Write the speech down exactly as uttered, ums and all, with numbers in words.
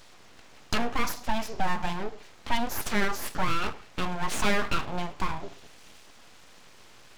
Empires Building, Prince Charles Square, and LaSalle at Newton.